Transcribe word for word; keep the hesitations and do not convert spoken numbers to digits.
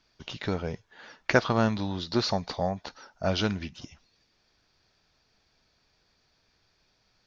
Quiqueray, quatre-vingt-douze, deux cent trente à Gennevilliers